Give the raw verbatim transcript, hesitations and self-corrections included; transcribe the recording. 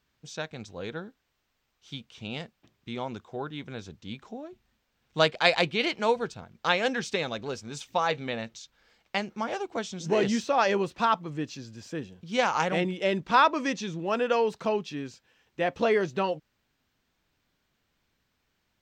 seconds later, he can't be on the court even as a decoy? Like, I, I get it in overtime. I understand, like, listen, this is five minutes. And my other question is this. Well, you saw it was Popovich's decision. Yeah, I don't. And, and Popovich is one of those coaches that players don't